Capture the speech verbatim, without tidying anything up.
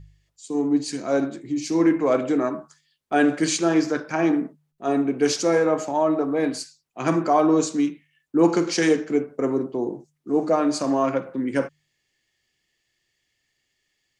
So which he showed it to Arjuna, and Krishna is the time and the destroyer of all the wells. Aham kalosmi lokakshaya krit pravurto lokan samahartum iha.